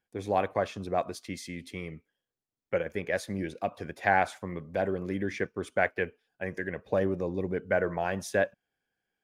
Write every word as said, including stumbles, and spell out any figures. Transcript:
There's a lot of questions about this T C U team, but I think S M U is up to the task from a veteran leadership perspective. I think they're going to play with a little bit better mindset